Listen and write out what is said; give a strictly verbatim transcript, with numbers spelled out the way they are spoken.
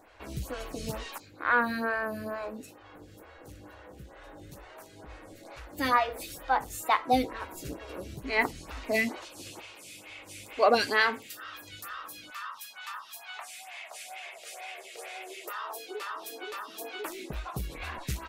and five spots that don't have something. Yeah, okay. What about now?